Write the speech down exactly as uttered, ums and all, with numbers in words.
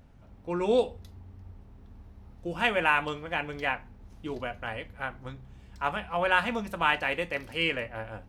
กูรู้กูให้เวลามึงเหมือนกันมึงอยากอยู่แบบไหนอ่ะมึงเอาให้เอาเวลาให้มึงสบายใจได้เต็มที่เลยเออ